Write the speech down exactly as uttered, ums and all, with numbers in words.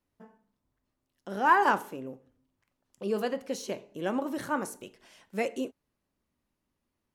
רע לה אפילו. היא עובדת קשה, היא לא מרוויחה מספיק. והיא